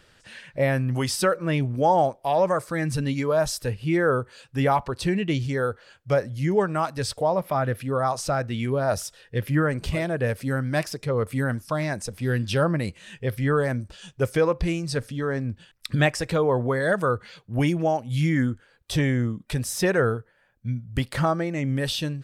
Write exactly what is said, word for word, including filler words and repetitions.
And we certainly want all of our friends in the U S to hear the opportunity here, but you are not disqualified if you're outside the U S. If you're in Canada, if you're in Mexico, if you're in France, if you're in Germany, if you're in the Philippines, if you're in Mexico or wherever, we want you to consider becoming a mission